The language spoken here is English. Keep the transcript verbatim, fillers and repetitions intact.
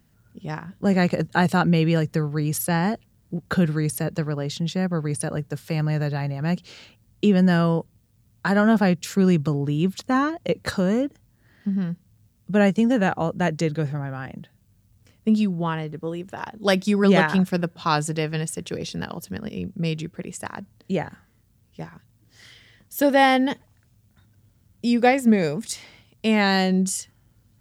Yeah. Like I could, I thought maybe like the reset could reset the relationship or reset like the family or the dynamic, even though I don't know if I truly believed that it could. Mm-hmm. But I think that that, all, that did go through my mind. I think you wanted to believe that. Like you were yeah. looking for the positive in a situation that ultimately made you pretty sad. Yeah. Yeah. So then you guys moved and